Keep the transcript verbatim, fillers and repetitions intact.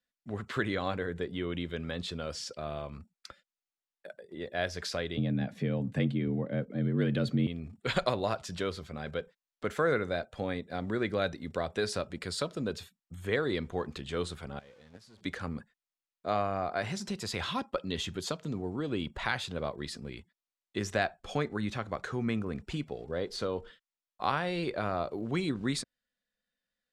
we're pretty honored that you would even mention us um, as exciting in that field. Thank you. I mean, it really does mean a lot to Joseph and I. But but further to that point, I'm really glad that you brought this up, because something that's very important to Joseph and I, and this has become, uh, I hesitate to say hot button issue, but something that we're really passionate about recently, is that point where you talk about commingling people, right? So I, uh, we recently